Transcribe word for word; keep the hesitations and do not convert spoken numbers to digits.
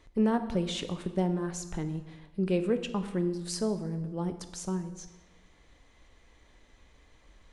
In that place she offered their mass penny, and gave rich offerings of silver and of lights besides.